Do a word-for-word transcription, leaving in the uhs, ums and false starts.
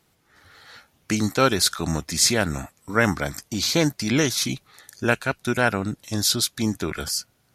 Pintores como Tiziano, Rembrandt y Gentileschi la capturaron en sus pinturas.